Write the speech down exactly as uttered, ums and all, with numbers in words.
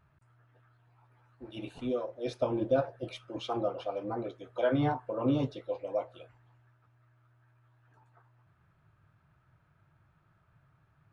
Dirigió esta unidad expulsando a los alemanes de Ucrania, Polonia y Checoslovaquia.